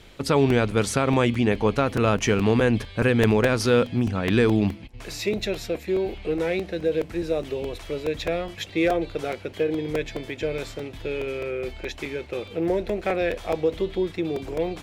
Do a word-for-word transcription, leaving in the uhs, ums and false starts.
Fața unui adversar mai bine cotat la acel moment, rememorează Mihai Leu. Sincer să fiu, înainte de repriza a douăsprezecea, știam că dacă termin meciul în picioare sunt uh, câștigător. În momentul în care a bătut ultimul gong,